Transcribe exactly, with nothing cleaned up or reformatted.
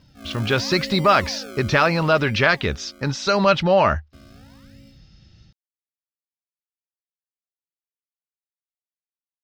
from just sixty bucks, Italian leather jackets, and so much more.